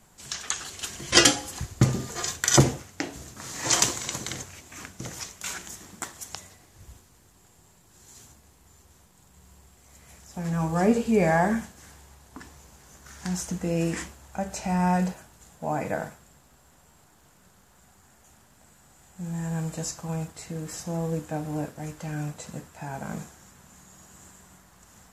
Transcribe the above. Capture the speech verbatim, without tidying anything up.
So now right here has to be a tad wider. And then I'm just going to slowly bevel it right down to the pattern.